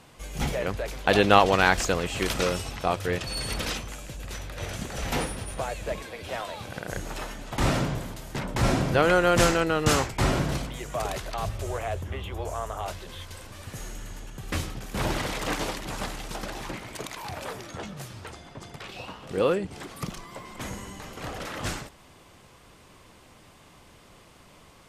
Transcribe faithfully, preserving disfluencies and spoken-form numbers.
I did not want to accidentally shoot the Valkyrie. Five seconds and counting. Alright. No, no, no, no, no, no, no. Be advised, Op four has visual on the hostage. Really?